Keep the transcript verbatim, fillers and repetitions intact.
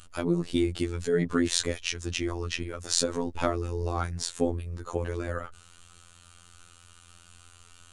I will here give a very brief sketch of the geology of the several parallel lines forming the Cordillera.